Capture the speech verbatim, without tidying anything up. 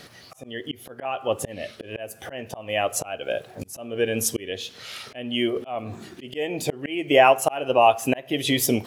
and you, you forgot what's in it, but it has print on the outside of it, and some of it in Swedish. And you um, begin to read the outside of the box, and that gives you some